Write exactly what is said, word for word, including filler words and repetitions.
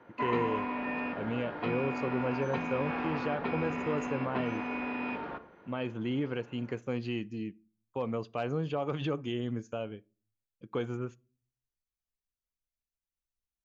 Porque a minha, eu sou de uma geração que já começou a ser mais, mais livre, assim, em questões de, de, pô, meus pais não jogam videogame, sabe? Coisas assim.